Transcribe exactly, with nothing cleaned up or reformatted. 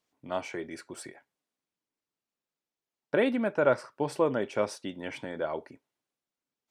našej diskusie. Prejdime teraz k poslednej časti dnešnej dávky.